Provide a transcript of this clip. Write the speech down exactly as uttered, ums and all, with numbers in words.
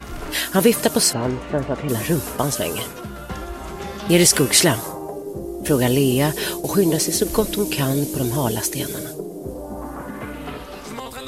Han viftar på svansen så att hela rumpan svänger. Är det skogslän? Frågar Lea och skyndar sig så gott hon kan på de hala stenarna.